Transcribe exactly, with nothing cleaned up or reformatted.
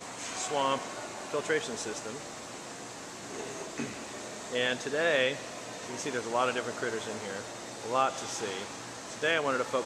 swamp filtration system. And today, you can see there's a lot of different critters in here, a lot to see. Today I wanted to focus